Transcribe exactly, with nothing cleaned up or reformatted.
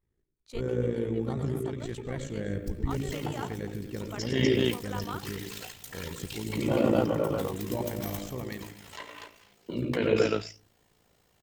Eh, un altro dottore che si è espresso è Polpirsa, non so se hai letto le dichiarazioni, sì. Che ha detto che eh, secondo lui l'Udok andava solamente per